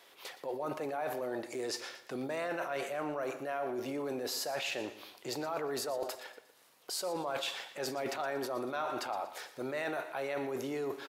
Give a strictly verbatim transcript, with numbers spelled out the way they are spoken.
But one thing I've learned is the man I am right now with you in this session is not a result so much as my times on the mountaintop. The man I am with you